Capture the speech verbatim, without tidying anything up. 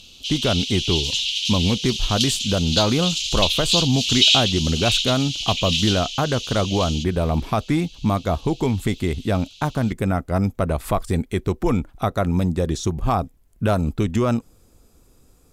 Buktikan itu. Mengutip hadis dan dalil, Profesor Mukri Aji menegaskan apabila ada keraguan di dalam hati, maka hukum fikih yang akan dikenakan pada vaksin itu pun akan menjadi subhat. Dan tujuan